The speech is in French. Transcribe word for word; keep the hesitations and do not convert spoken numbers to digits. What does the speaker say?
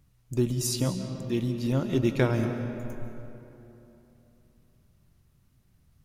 Des Lyciens, des Lydiens et des Cariens.